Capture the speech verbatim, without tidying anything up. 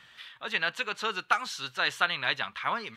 而且呢，这个车子当时在三菱来讲，台湾也